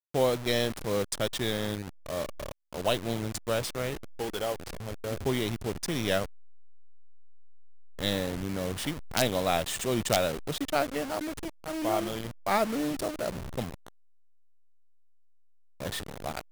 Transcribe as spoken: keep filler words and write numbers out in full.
for again for touching uh, a white woman's breast, right? He pulled it out or something like that. He pulled, yeah, he pulled the titty out. And, you know, she, I ain't gonna lie, Shorty tried to, what she tried to get? How much? Five million. Five million? Something like that. Come on. That shit a lot.